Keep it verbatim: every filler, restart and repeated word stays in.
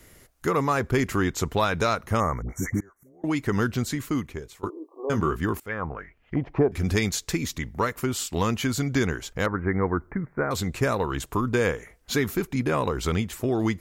Go to my patriot supply dot com and secure four-week emergency food kits for each member of your family. Each kit contains tasty breakfasts, lunches, and dinners, averaging over two thousand calories per day. Save fifty dollars on each four-week